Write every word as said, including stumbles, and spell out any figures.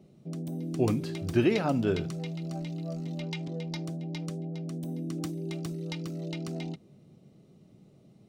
und Drehhandel.